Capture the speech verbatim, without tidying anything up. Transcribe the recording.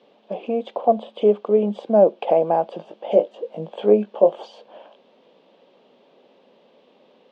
A huge quantity of green smoke came out of the pit in three puffs.